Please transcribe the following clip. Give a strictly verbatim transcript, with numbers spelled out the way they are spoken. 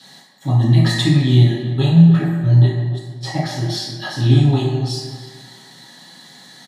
For the next two years, Wing represented Texas as Lee Wing's